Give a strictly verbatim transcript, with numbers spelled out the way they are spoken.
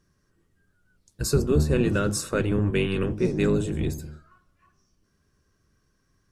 Essas duas realidades fariam bem em não perdê-las de vista.